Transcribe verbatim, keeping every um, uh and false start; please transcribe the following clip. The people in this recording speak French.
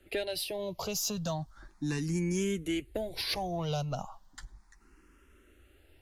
Incarnation précédant, la lignée des penchants lamas.